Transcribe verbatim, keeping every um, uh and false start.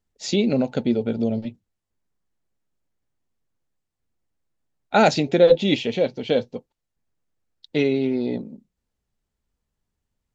Sì, non ho capito, perdonami. Ah, si interagisce, certo, certo. E